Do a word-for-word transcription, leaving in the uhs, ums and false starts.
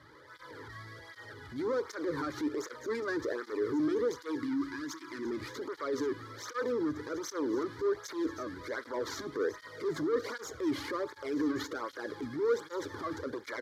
Yura Takahashi is a freelance animator who made his debut as an animator supervisor starting with episode one fourteen of Dragon Ball Super. His work has a sharp, angular style that ignores most parts of the Dragon